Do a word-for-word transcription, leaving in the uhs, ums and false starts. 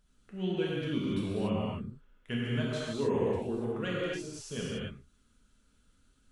Will they do to one? Can the next world for the greatest sin?